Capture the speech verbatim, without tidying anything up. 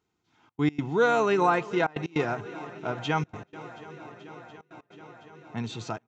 We really like the idea of jumping. And it's just like,